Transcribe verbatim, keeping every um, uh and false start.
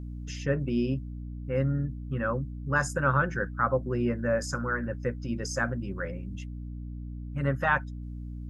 should be in, you know, less than one hundred, probably in the somewhere in the fifty to seventy range. And in fact,